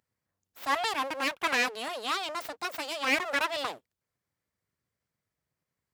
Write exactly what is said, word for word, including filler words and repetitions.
சொல்லி ரெண்டு நாட்கள் ஆகியும் ஏன் என்ன சுத்தம் செய்ய யாரும் வரவில்லை?